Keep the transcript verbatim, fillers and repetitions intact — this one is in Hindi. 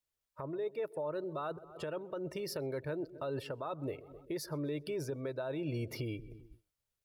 हमले के फौरन बाद चरमपंथी संगठन अल-शबाब ने इस हमले की जिम्मेदारी ली थी।